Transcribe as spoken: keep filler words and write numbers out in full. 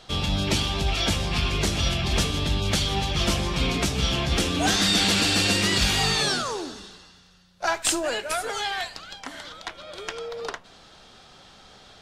Excellent! Excellent.